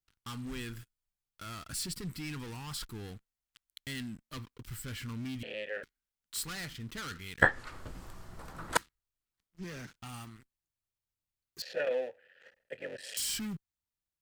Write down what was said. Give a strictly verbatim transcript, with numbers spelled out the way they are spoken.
I'm with uh, assistant dean of a law school and a, a professional mediator slash interrogator. Yeah. Um. So, like, it was super